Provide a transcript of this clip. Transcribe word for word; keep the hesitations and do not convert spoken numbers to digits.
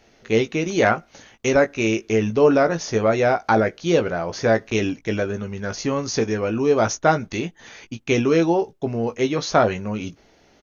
que él quería era que el dólar se vaya a la quiebra, o sea, que, el, que la denominación se devalúe bastante y que luego, como ellos saben, ¿no? Y